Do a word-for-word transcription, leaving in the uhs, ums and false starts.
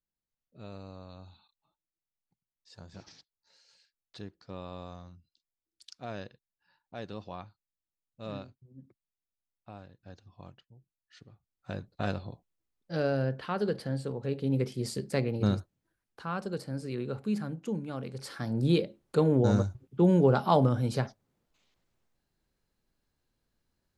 呃，想想这个爱爱德华，呃，嗯，爱爱德华州是吧？爱爱德华，呃，它这个城市，我可以给你个提示，再给你个提示，嗯它这个城市有一个非常重要的一个产业，跟我们嗯，中国的澳门很像。